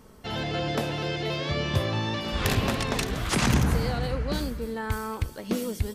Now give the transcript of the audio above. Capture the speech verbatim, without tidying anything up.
Till it wouldn't be long, but he was with